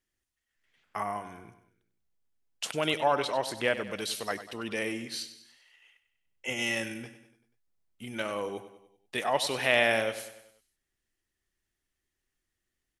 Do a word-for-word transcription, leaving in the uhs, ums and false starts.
um, twenty artists all together, but it's for like three days. And, you know, they also have